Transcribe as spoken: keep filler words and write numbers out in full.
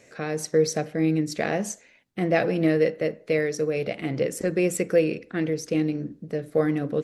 cause for suffering and stress, and that we know that that there's a way to end it. So basically understanding the Four Noble